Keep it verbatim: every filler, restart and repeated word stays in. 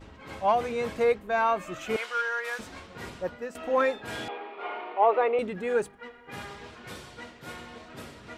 all the intake valves, the chamber areas. At this point, all I need to do is